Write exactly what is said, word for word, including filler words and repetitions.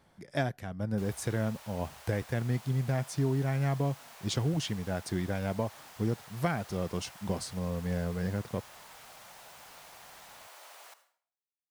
el kell menned egyszerűen a tejtermék imitáció irányába és a hús imitáció irányába, hogy ott változatos gasztronómiai élményeket kap.